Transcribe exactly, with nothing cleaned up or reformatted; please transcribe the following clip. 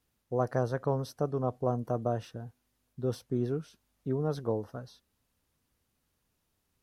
La casa consta d'una planta baixa, dos pisos i unes golfes.